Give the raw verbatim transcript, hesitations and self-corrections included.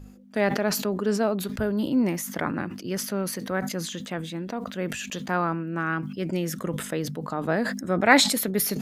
To ja teraz to ugryzę od zupełnie innej strony. Jest to sytuacja z życia wzięta, o której przeczytałam na jednej z grup facebookowych. Wyobraźcie sobie sytuację,